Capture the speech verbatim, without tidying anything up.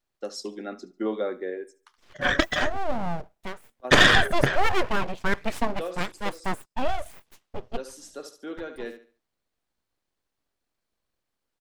das sogenannte Bürgergeld. Was ist das Bürgergeld? Ich habe schon gefragt, was das ist. Das ist das Bürgergeld.